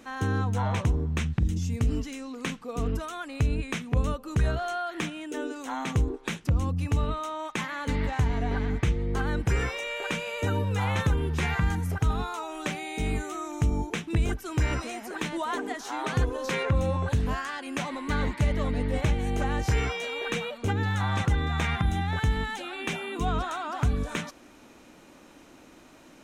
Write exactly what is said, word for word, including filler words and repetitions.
信じることに臆病になる時もあるから I'm dreaming just only you 見つめて私をありのまま受け止めて確かな愛を